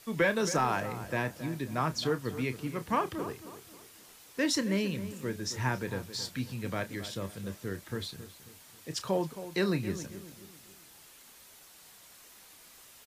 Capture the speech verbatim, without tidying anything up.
Too bad as I that you did not serve Rabbi Akiva properly. There's a name for this habit of speaking about yourself in the third person. It's called Iliism.